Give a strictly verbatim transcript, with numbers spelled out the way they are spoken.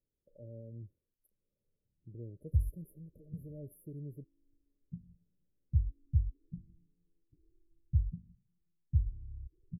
Эм, блин, как это станция метро называется? Все время за...